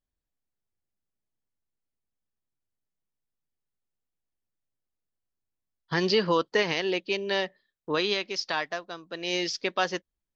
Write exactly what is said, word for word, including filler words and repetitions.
हाँ जी, होते हैं, लेकिन वही है कि स्टार्टअप कंपनीज के पास